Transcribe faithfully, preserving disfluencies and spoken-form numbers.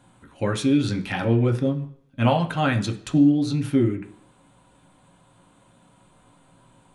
horses and cattle with them, and all kinds of tools and food.